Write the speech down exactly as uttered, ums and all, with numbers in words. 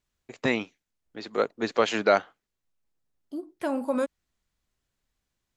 O que tem? Vê se, vê se posso te ajudar. Então, como eu